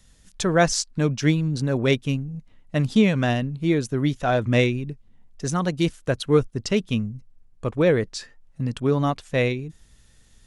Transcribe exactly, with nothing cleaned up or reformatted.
To rest, no dreams, no waking, and here, man, here's the wreath I have made. 'Tis not a gift that's worth the taking, but wear it, and it will not fade.